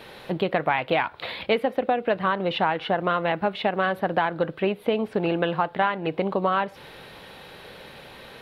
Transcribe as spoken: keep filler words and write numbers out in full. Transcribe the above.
करवाया गया। इस अवसर पर प्रधान विशाल शर्मा, वैभव शर्मा, सरदार गुरप्रीत सिंह, सुनील मल्होत्रा, नितिन कुमार,